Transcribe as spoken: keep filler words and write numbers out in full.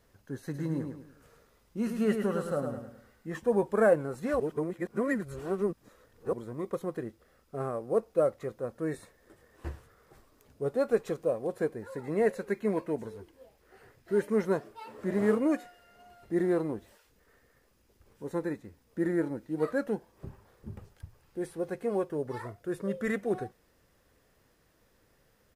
То есть соединил. И здесь то же самое. И чтобы правильно сделать, мы посмотреть. Ага, вот так черта. То есть вот эта черта, вот с этой, соединяется таким вот образом. То есть нужно перевернуть, перевернуть. Вот смотрите, перевернуть. И вот эту, то есть вот таким вот образом. То есть не перепутать.